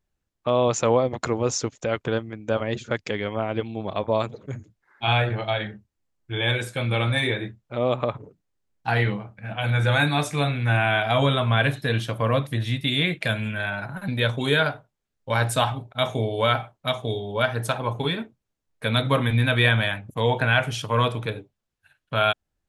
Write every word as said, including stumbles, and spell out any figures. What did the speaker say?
اه، سواق ميكروباص وبتاع كلام من ده، معيش فك يا جماعة لموا مع بعض. ايوه ايوه، اللي هي الاسكندرانيه دي. اه. ايوه انا زمان اصلا، آه، اول لما عرفت الشفرات في الجي تي ايه كان آه، عندي اخويا، واحد صاحب اخو وا- اخو واحد صاحب اخويا، كان اكبر مننا بياما يعني، فهو كان عارف الشفرات وكده.